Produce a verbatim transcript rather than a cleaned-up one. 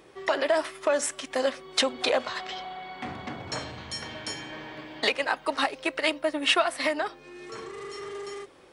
पलड़ा फर्ज की तरफ झुक गया भाभी। लेकिन आपको भाई के प्रेम पर विश्वास है ना?